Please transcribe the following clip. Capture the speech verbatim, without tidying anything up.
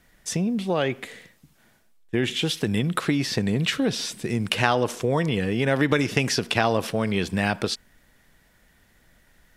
seems like there's just an increase in interest in California. You know, everybody thinks of California as Napa.